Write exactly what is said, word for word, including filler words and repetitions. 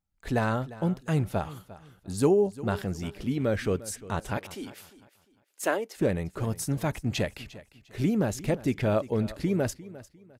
Klar und einfach. So machen Sie Klimaschutz attraktiv. Zeit für einen kurzen Faktencheck. Klimaskeptiker und Klimas...